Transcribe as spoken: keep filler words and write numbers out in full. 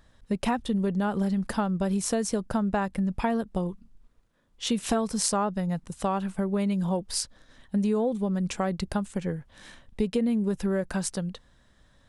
The captain would not let him come, but he says he'll come back in the pilot boat." She fell to sobbing at the thought of her waning hopes, and the old woman tried to comfort her, beginning with her accustomed,